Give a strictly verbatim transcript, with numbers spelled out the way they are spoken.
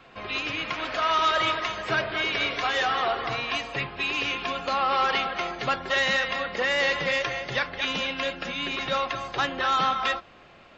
बच्चे बुढ़े के यकीन थी जो अन्या